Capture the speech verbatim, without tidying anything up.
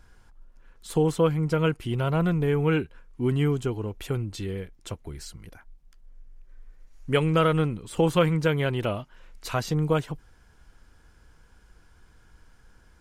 소서 행장을 비난하는 내용을 은유적으로 편지에 적고 있습니다. 명나라는 소서 행장이 아니라 자신과 협